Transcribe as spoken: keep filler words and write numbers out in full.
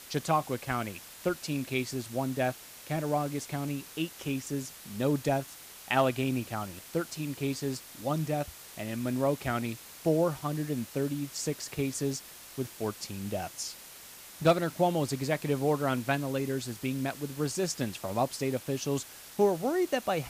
Chautauqua County, thirteen cases, one death. Cattaraugus County, eight cases, no deaths. Allegheny County, thirteen cases, one death. And in Monroe County, four hundred thirty-six cases with fourteen deaths. Governor Cuomo's executive order on ventilators is being met with resistance from upstate officials who are worried that by